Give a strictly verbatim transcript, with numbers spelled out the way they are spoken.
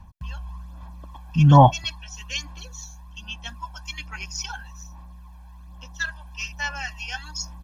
que no. no tiene precedentes y ni tampoco tiene proyecciones. Es algo que estaba, digamos,